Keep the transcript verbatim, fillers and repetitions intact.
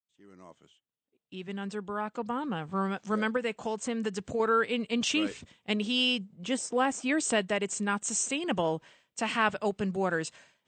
Here in office. Even under Barack Obama. Rem- remember, yeah. they called him the deporter in, in chief. Right. And he just last year said that it's not sustainable to have open borders.